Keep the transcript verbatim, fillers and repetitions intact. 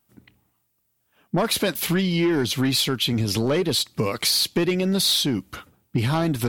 Mark spent three years researching his latest book, Spitting in the Soup, Behind the